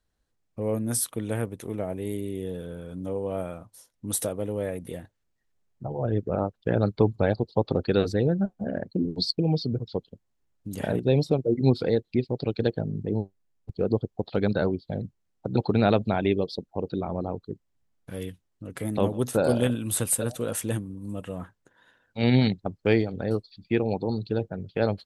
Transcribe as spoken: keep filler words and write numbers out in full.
هو الناس كلها بتقول عليه آه، ان هو مستقبله واعد يعني. هو هيبقى فعلا توب، هياخد فترة كده زي ما كل بص كل مصر بياخد فترة. دي يعني حقيقة. زي مثلا بيومي فؤاد جه فترة كده، كان بيومي فؤاد واخد فترة جامدة قوي، فاهم؟ لحد ما كلنا قلبنا عليه بقى بسبب الحوارات اللي عملها وكده. ايوه، وكان طب موجود في كل المسلسلات والافلام مرة واحدة. امم حرفيا ايوه، في في رمضان كده كان فعلا